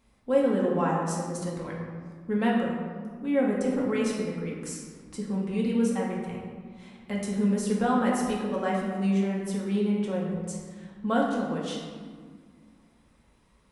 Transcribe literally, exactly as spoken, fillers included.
"Wait a little while," said Mister Thorne. "Remember, we are of a different race from the Greeks, to whom beauty was everything, and to whom Mister Bell might speak of a life of leisure and serene enjoyment, much of which